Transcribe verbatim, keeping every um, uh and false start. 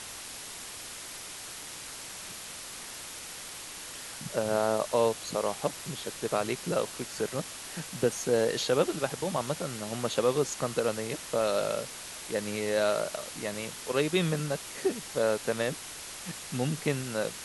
آه, اه بصراحة مش هكدب عليك، لا أخفيك سرا. بس آه الشباب اللي بحبهم عامة هم شباب اسكندرانية، ف يعني آه يعني قريبين منك فتمام. ممكن